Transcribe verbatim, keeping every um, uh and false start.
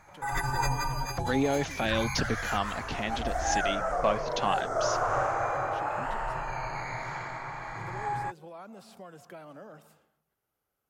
Rio failed to become a candidate city both times. The mayor says, well, I'm the smartest guy on earth.